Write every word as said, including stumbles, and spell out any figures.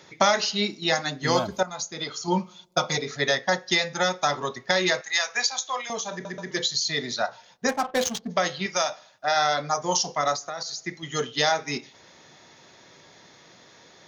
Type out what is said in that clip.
Υπάρχει η αναγκαιότητα ναι. να στηριχθούν τα περιφερειακά κέντρα, τα αγροτικά ιατρεία. Δεν σας το λέω ως αντιπολίτευση ΣΥΡΙΖΑ. Δεν θα πέσω στην παγίδα α, να δώσω παραστάσεις τύπου Γεωργιάδη